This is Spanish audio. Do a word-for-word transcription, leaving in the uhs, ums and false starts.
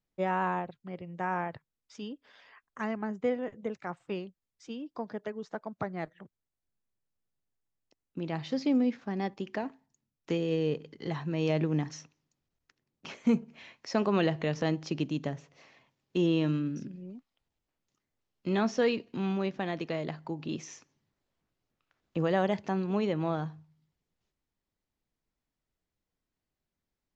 merendar, ¿sí? Además del, del café, ¿sí? ¿Con qué te gusta acompañarlo? Mira, yo soy muy fanática de las medialunas. Son como las croissants chiquititas. Y mm, Sí. no soy muy fanática de las cookies. Igual ahora están muy de moda.